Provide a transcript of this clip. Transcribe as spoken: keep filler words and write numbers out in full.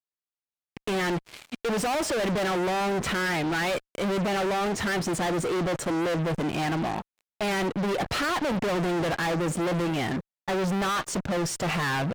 And it was also, it had been a long time, right? It had been a long time since I was able to live with an animal. And the apartment building that I was living in, I was not supposed to have